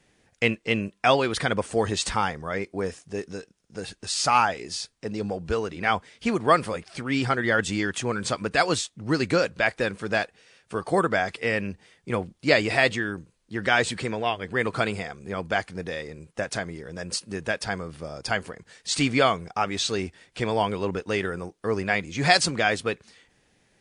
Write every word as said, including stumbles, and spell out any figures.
and, and Elway was kind of before his time, right, with the, the, the, the size and the immobility. Now, he would run for like three hundred yards a year, two hundred something, but that was really good back then for that for a quarterback. And, you know, yeah, you had your your guys who came along, like Randall Cunningham, you know, back in the day and that time of year, and then that time of uh, time frame. Steve Young, obviously, came along a little bit later in the early nineties. You had some guys, but